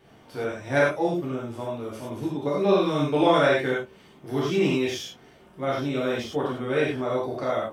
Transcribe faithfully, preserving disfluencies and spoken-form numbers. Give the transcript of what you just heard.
het heropenen van de, van de voetbalclub. Omdat het een belangrijke voorziening is waar ze niet alleen sport en bewegen, maar ook elkaar